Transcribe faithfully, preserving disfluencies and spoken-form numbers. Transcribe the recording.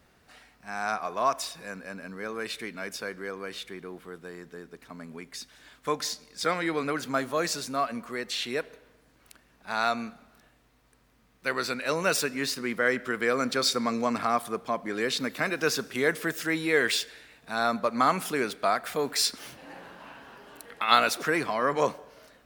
uh, a lot in, in, in Railway Street and outside Railway Street over the, the, the coming weeks. Folks, some of you will notice my voice is not in great shape. Um, there was an illness that used to be very prevalent just among one half of the population. It kind of disappeared for three years, um, but man flu is back, folks. And it's pretty horrible.